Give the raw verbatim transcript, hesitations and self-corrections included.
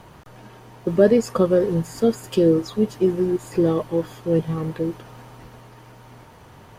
The body is covered in soft scales which easily slough off when handled.